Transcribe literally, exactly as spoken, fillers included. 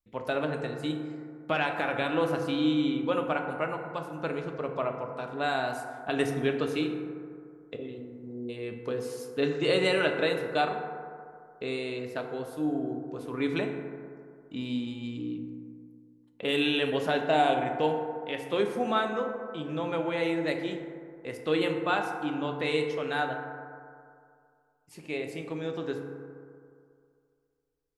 portarlas entre sí. Para cargarlos así, bueno, para comprar no ocupas un permiso, pero para portarlas al descubierto sí. Eh, eh, pues el diario la trae en su carro. Eh, sacó su, pues, su rifle y él en voz alta gritó: estoy fumando y no me voy a ir de aquí. Estoy en paz y no te he hecho nada. Dice que cinco minutos después